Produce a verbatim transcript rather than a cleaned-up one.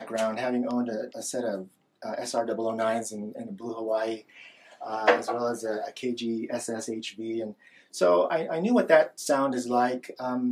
background, having owned a, a set of uh, S R double oh nines in, in Blue Hawaii, uh, as well as a, a K G S S H V, and so I, I knew what that sound is like. Um,